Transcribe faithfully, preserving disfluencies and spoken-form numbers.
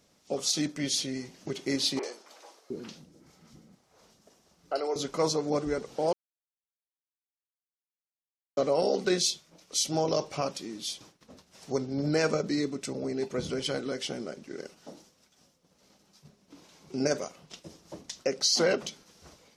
of C P C with A C A. And it was because of what we had all that all these smaller parties would never be able to win a presidential election in Nigeria. Never. Except